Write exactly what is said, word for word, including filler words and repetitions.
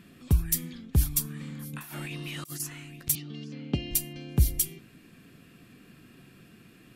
Ari Music.